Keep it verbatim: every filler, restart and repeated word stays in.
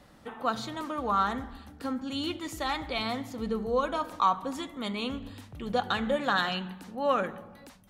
Question number one. Complete the sentence with a word of opposite meaning to the underlined word.